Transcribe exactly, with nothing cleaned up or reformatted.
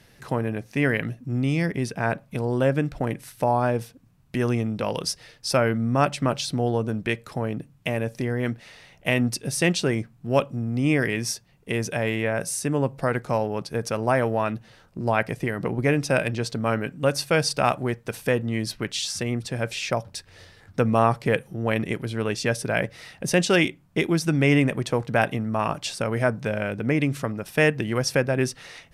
Bitcoin and Ethereum, Near is at eleven point five billion dollars. So much, much smaller than Bitcoin and Ethereum. And essentially what Near is, is a uh, similar protocol. It's a layer one like Ethereum, but we'll get into that in just a moment. Let's first start with the Fed news, which seemed to have shocked the market when it was released yesterday. Essentially, it was the meeting that we talked about in March. So we had the, the meeting from the Fed, the U S Fed that is,